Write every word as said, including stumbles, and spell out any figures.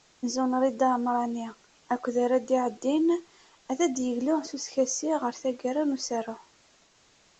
Zunṛida Amṛani akked ara d-iɛeddin ad d-yeglu s uskasi ɣer taggara n usaru.